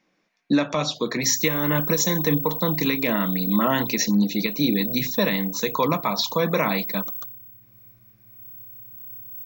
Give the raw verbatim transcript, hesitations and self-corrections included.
La Pasqua cristiana presenta importanti legami, ma anche significative differenze con la Pasqua ebraica.